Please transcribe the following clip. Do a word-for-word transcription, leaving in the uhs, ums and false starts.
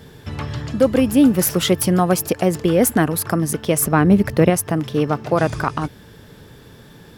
Добрый день, вы слушаете новости эс би эс на русском языке. С вами Виктория Станкеева. Коротко о